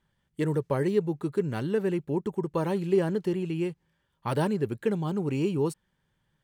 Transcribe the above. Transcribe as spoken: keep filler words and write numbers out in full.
என்னோட பழைய புக்குக்கு நல்ல விலை போட்டு கொடுப்பாரா இல்லையான்னு தெரியலயே, அதான் இத விக்கணுமான்னு ஒரே யோசனையா இருக்கு.